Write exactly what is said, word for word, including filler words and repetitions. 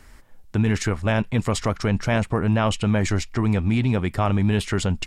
The Ministry of Land, Infrastructure and Transport announced the measures during a meeting of economy ministers on